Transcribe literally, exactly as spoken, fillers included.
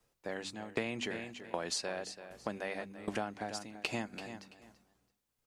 "There's no danger," the boy said, when they had moved on past the encampment.